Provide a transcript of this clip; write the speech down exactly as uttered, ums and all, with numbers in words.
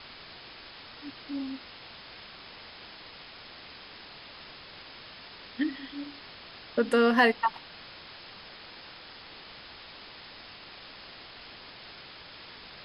हुँ। वो तो हर